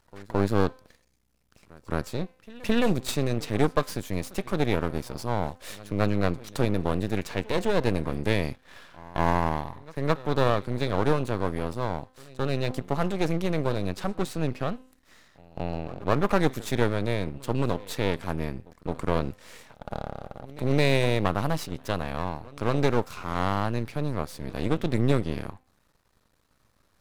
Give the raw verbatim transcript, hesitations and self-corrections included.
거기서 뭐라지? 필름 붙이는 재료 박스 중에 스티커들이 여러 개 있어서 중간중간 붙어있는 먼지들을 잘 떼줘야 되는 건데 아 생각보다 굉장히 어려운 작업이어서 저는 그냥 기포 한두 개 생기는 거는 그냥 참고 쓰는 편? 어, 완벽하게 붙이려면은 전문 업체에 가는 뭐 그런 어, 동네마다 하나씩 있잖아요. 그런 데로 가는 편인 것 같습니다. 이것도 능력이에요.